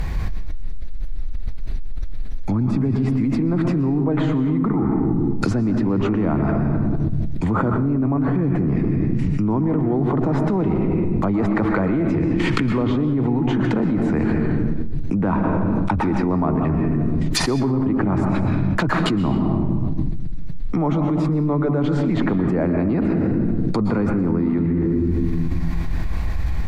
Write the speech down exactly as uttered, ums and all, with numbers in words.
«Он тебя действительно втянул в большую игру», — заметила Джулиана. «Выходные на Манхэттене, номер Уолфорд Астории, поездка в карете, предложение в лучших традициях». «Да», — ответила Мадлен, — «все было прекрасно, как в кино». «Может быть, немного даже слишком идеально, нет?» — поддразнила ее